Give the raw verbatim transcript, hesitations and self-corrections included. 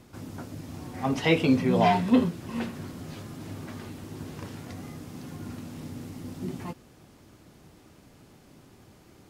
I'm taking too long.